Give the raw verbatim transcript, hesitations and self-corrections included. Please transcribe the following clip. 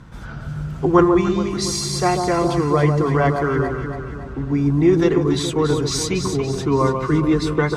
When we sat down to write the record, we knew that it was sort of a sequel to our previous record.